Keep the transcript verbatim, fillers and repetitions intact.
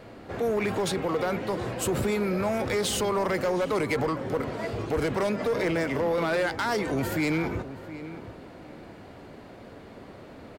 públicos y por lo tanto su fin no es solo recaudatorio, que por, por, por de pronto en el robo de madera hay un fin